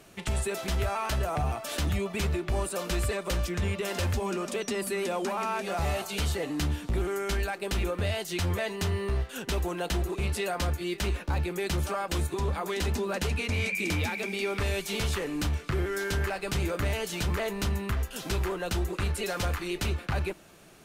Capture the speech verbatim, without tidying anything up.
Giuseppe Yada, you be the boss of the seven, you lead and they follow. Tete say a wada. Magician, girl, I can be your magic man. No gonna kuku ichi, I'm a pipi. I can make your troubles go away. The kuga diki diki. I can be your magician, girl, I can be your magic man. No gonna kuku ichi, I'm a pipi. I can